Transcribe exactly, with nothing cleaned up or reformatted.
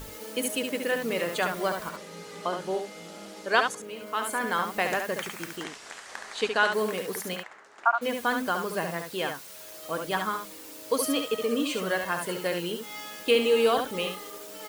इसकी फितरत में रचा हुआ था और वो रक्स में खासा नाम पैदा कर चुकी थी। शिकागो में उसने अपने फन का मुजाहरा किया और यहाँ उसने इतनी शोहरत हासिल कर ली कि न्यूयॉर्क में